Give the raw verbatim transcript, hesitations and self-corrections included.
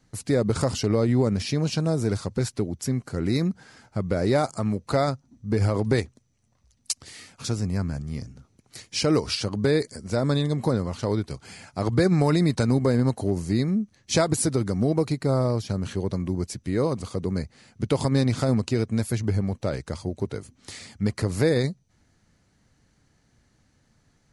מפתיע בכך שלא היו אנשים השנה זה לחפש תירוצים קלים. הבעיה עמוקה בהרבה. עכשיו זה נהיה מעניין. שלוש, הרבה, זה היה מעניין גם קודם, אבל עכשיו עוד יותר. הרבה מולים יתענו בימים הקרובים, שהיה בסדר גמור בכיכר, שהמחירות עמדו בציפיות וכדומה. בתוך עמי אני חי ומכיר את נפש בהמותיי, ככה הוא כותב. מקווה